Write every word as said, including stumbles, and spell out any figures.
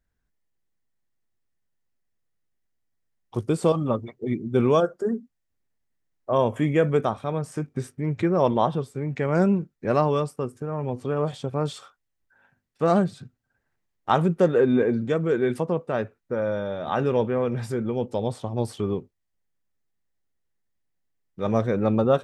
كنت لسه اقول لك دلوقتي. اه، في جاب بتاع خمس ست سنين كده ولا عشر سنين كمان، يا لهوي يا اسطى السينما المصريه وحشه فشخ فشخ. عارف انت ال- ال- الجاب الفتره بتاعت آه، علي ربيع والناس اللي هم بتوع مسرح مصر دول، لما لما دخل